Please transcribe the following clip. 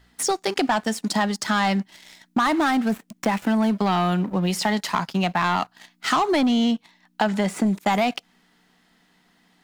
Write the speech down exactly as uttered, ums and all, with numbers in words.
still think about this from time to time. My mind was definitely blown when we started talking about how many of the synthetic